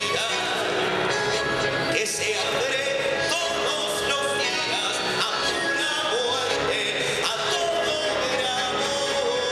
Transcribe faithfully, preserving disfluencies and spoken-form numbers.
que se abre todos los días a pura muerte, a todo el amor.